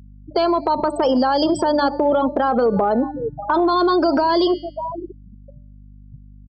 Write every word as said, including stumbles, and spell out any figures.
Te mapapasailalim sa naturang travel ban ang mga manggagaling